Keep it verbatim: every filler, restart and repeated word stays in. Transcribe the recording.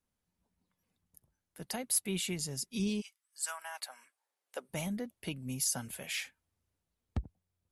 The type species is E. zonatum, the banded pygmy sunfish.